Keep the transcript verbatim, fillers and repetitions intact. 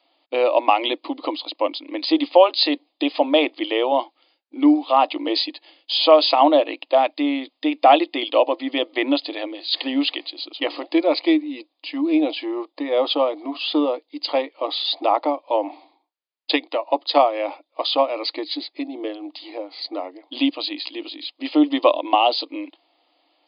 øh, og mangle publikumsresponsen. Men set i forhold til det format, vi laver nu radiomæssigt, så savner jeg det ikke. Der, det, det er dejligt delt op, og vi er ved at vende os til det her med skrivesketches. Ja, for det, der er sket i tyve enogtyve, det er jo så, at nu sidder I tre og snakker om ting, der optager jer, og så er der sketches ind imellem de her snakke. Lige præcis, lige præcis. Vi følte, vi var meget sådan